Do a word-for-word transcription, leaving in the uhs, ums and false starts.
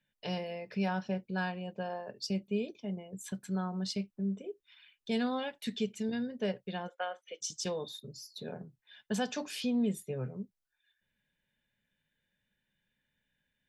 e, kıyafetler ya da şey değil, hani satın alma şeklim değil. Genel olarak tüketimimi de biraz daha seçici olsun istiyorum. Mesela çok film izliyorum.